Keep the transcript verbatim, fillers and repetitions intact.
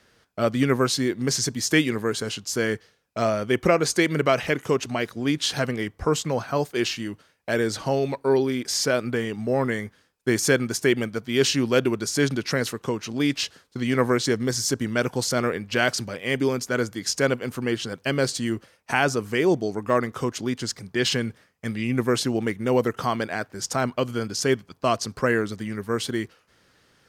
uh, the University, Mississippi State University, I should say, uh, they put out a statement about head coach Mike Leach having a personal health issue at his home early Sunday morning. They said in the statement that the issue led to a decision to transfer Coach Leach to the University of Mississippi Medical Center in Jackson by ambulance. That is the extent of information that M S U has available regarding Coach Leach's condition, and the university will make no other comment at this time other than to say that the thoughts and prayers of the university